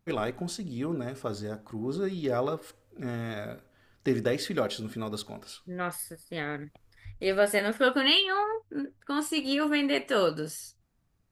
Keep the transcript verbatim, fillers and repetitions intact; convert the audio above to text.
foi lá e conseguiu, né, fazer a cruza e ela é, teve dez filhotes no final das contas. Nossa Senhora. E você não ficou com nenhum, conseguiu vender todos.